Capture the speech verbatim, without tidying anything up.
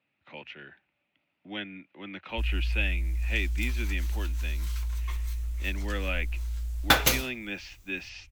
culture. When when the culture's saying, hey, these are the important things, and we're like, we're feeling this this